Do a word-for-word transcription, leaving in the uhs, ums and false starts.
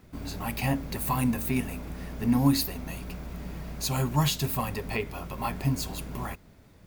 and I can't define the feeling, the noise they make. So I rush to find a paper, but my pencils break.